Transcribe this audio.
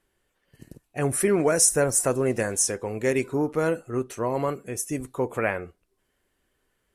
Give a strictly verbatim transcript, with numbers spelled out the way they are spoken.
È un film western statunitense con Gary Cooper, Ruth Roman e Steve Cochran.